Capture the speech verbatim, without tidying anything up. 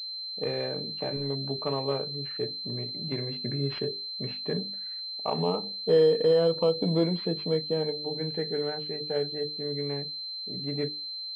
E, kendimi bu kanala hissetmi, girmiş gibi hissetmiştim. Ama e, eğer farklı bölüm seçmek, yani bugün tekrar üniversiteyi tercih ettiğim güne gidip